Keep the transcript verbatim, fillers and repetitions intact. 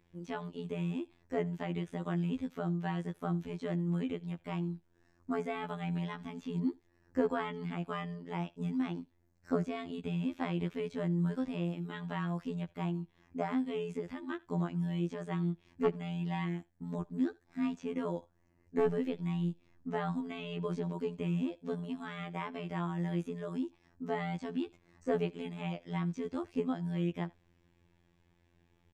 Trong y tế, cần phải được Sở Quản lý Thực phẩm và Dược phẩm phê chuẩn mới được nhập cảnh. Ngoài ra, vào ngày mười lăm tháng chín, cơ quan hải quan lại nhấn mạnh khẩu trang y tế phải được phê chuẩn mới có thể mang vào khi nhập cảnh, đã gây sự thắc mắc của mọi người cho rằng việc này là một nước hai chế độ. Đối với việc này, vào hôm nay, Bộ trưởng Bộ Kinh tế Vương Mỹ Hoa đã bày tỏ lời xin lỗi và cho biết do việc liên hệ làm chưa tốt khiến mọi người gặp